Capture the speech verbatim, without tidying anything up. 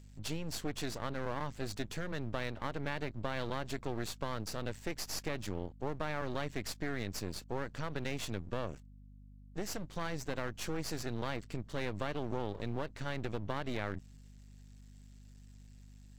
Gene switches on or off is determined by an automatic biological response on a fixed schedule, or by our life experiences, or a combination of both. This implies that our choices in life can play a vital role in what kind of a body our